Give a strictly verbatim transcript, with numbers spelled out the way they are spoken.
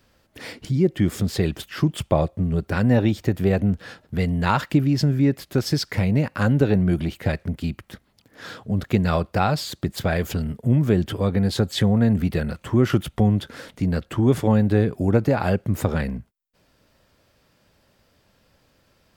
Hier dürfen selbst Schutzbauten nur dann errichtet werden, wenn nachgewiesen wird, dass es keine anderen Möglichkeiten gibt. Und genau das bezweifeln Umweltorganisationen wie der Naturschutzbund, die Naturfreunde oder der Alpenverein.